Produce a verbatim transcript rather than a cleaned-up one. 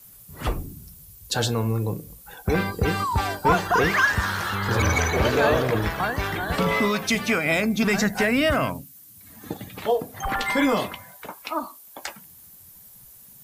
자신 없는 건 에? 에? 에? 에? 죄송합니다. 어쩌죠? 엔주 되셨잖아요. 어? 캐리나. 어.